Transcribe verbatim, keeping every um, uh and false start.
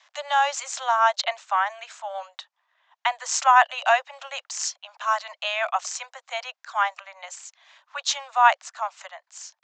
The nose is large and finely formed, and the slightly opened lips impart an air of sympathetic kindliness which invites confidence.